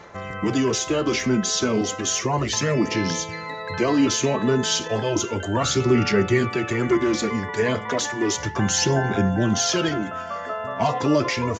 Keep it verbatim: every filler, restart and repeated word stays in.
Whether your establishment sells pastrami sandwiches, deli assortments, or those aggressively gigantic hamburgers that you dare customers to consume in one sitting, our collection of